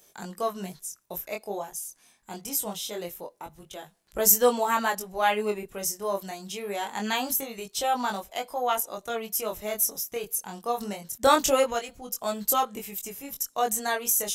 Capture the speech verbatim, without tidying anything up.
and government of ECOWAS, and this one shele for Abuja. President Muhammadu Buhari will be president of Nigeria, and na him say the chairman of ECOWAS Authority of Heads of States and Government don throw body put on top the fifty-fifth ordinary session